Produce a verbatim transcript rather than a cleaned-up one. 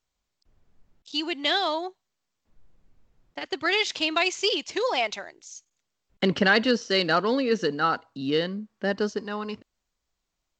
he would know that the British came by sea, two lanterns. And can I just say, not only is it not Ian that doesn't know anything,